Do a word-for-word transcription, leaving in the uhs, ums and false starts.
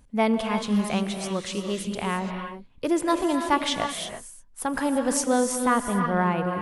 Then, catching his anxious look, she hastened to add, "It is nothing infectious. Some kind of a slow, sapping variety.